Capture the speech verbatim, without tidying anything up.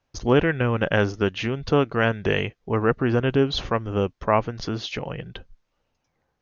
was later known as the Junta Grande, where representatives from the provinces joined.